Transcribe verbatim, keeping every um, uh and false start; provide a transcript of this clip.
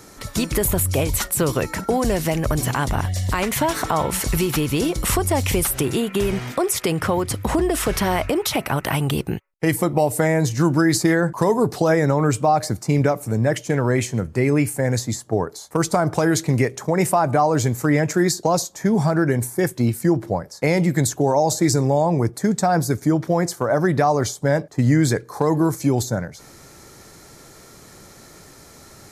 gibt es das Geld zurück, ohne Wenn und Aber. Einfach auf w w w punkt futterquiz punkt de gehen und den Code Hundefutter im Checkout eingeben. Hey football fans, Drew Brees here. Kroger Play and Owner's Box have teamed up for the next generation of daily fantasy sports. First-time players can get twenty-five dollars in free entries plus two hundred fifty fuel points. And you can score all season long with two times the fuel points for every dollar spent to use at Kroger Fuel Centers.